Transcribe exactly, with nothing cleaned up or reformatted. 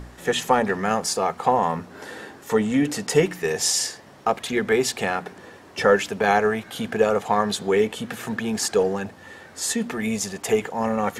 fish finder mounts dot com for you to take this up to your base camp, charge the battery, keep it out of harm's way, keep it from being stolen. Super easy to take on and off your